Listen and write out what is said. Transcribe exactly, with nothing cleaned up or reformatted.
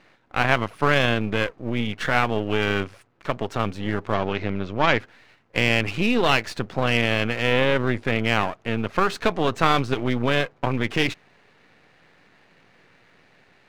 I have a friend that we travel with a couple times a year, probably, him and his wife, and he likes to plan everything out. And the first couple of times that we went on vacation,